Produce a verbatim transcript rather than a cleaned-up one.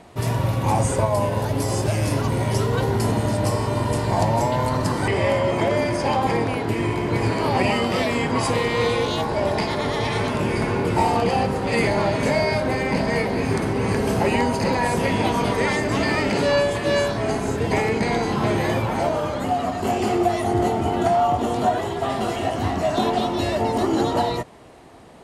I saw